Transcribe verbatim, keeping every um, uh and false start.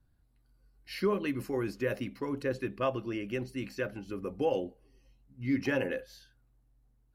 Shortly before his death, he protested publicly against the acceptance of the bull, Eugenides.